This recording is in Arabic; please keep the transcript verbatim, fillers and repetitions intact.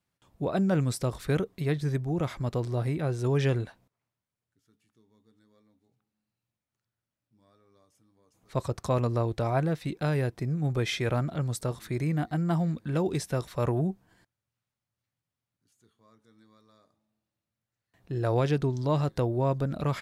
وأن المستغفر يجذب رحمة الله عز وجل. فقد قال الله تعالى في آية مبشرا المستغفرين أنهم لو استغفروا لوجدوا الله توابا رحيما.